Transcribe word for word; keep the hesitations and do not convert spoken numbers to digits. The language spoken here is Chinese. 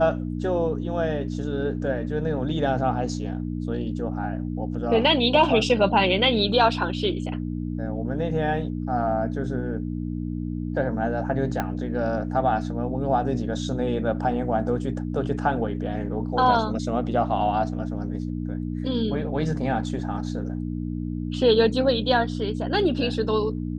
就因为其实对，就是那种力量上还行，所以就还我不知道。对，那你应该很适合攀岩，那你一定要尝试一下。对，我们那天啊、呃，就是叫什么来着？他就讲这个，他把什么温哥华这几个室内的攀岩馆都去都去探过一遍，然后跟我讲什么、嗯、什么比较好啊，什么什么那些。对，嗯，我我一直挺想去尝试的。是，有机会一定要试一下。那你平时都